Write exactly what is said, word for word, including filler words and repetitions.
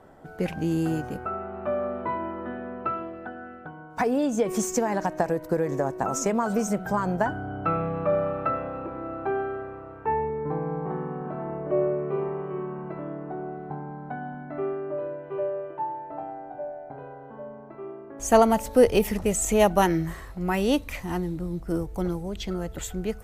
Бердиди. Поэзия фестивалі катары өткөрөлдү деп атабыз. Эми ал биздин планда. Саламатсызбы, эфирде Сыябан маек, анын бүгүнкү коногу Чыныбай Турсунбек